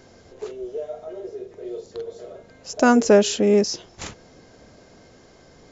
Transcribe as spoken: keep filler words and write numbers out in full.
станция шиес